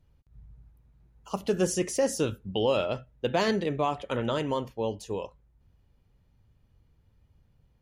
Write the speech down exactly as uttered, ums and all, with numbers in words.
After the success of "Blur", the band embarked on a nine-month world tour.